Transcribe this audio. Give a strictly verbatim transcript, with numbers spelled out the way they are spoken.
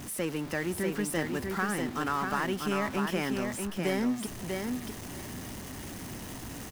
Saving thirty-three percent with Prime on all body care and candles. Then, then.